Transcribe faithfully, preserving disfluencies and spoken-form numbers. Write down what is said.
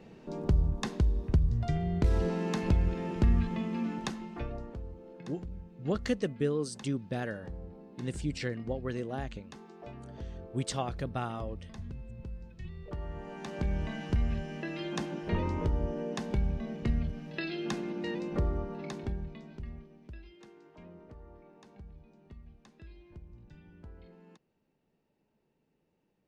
What could the Bills do better in the future, and what were they lacking? We talk about